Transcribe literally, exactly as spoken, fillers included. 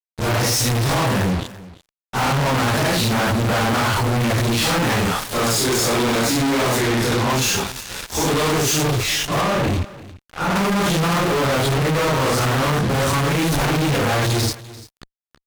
و استمتاعند، اما مدرکی مبنی بر محکومیت ایشان نیافت. پس به سلامتی رفیع تهران شد. خدا رو شکر. آری، اما جناب دولت‌الملک را با زنان به خانه تمدید برجسته